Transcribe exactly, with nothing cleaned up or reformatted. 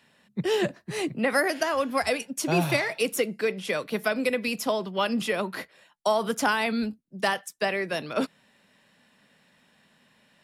Never heard that one before. I mean, to be fair, it's a good joke. If I'm going to be told one joke all the time, that's better than most.